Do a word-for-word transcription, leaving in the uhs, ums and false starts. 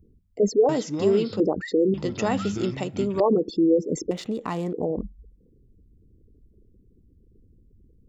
As well as skewing production, the drive is impacting raw materials, especially iron ore.